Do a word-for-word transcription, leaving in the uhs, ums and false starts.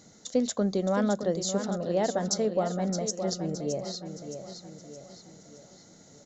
Els fills continuant la tradició familiar van ser igualment mestres vidriers.